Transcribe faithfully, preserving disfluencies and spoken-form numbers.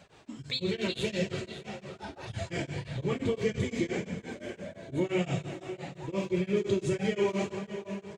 Voilà. Donc, les autres alliés,